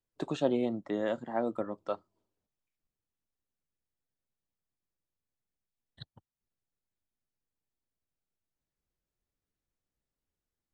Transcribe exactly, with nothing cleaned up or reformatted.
كشري هند آخر حاجة جربتها.